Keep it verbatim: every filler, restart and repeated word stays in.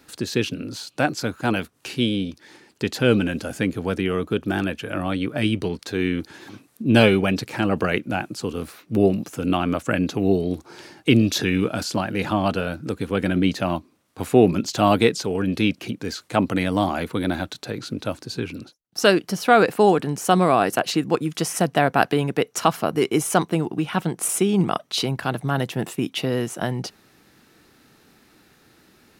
decisions. That's a kind of key determinant, I think, of whether you're a good manager. Are you able to know when to calibrate that sort of warmth and I'm a friend to all into a slightly harder, look, if we're going to meet our performance targets or indeed keep this company alive, we're going to have to take some tough decisions. So to throw it forward and summarise, actually, what you've just said there about being a bit tougher is something that we haven't seen much in kind of management features and